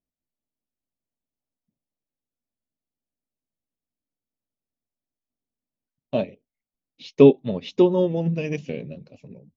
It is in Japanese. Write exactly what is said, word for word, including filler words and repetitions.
はい。人もう人の問題ですよね、なんかその